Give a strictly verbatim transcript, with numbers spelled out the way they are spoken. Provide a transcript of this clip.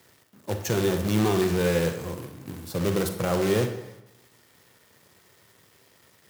občania vnímali, že sa dobre spravuje.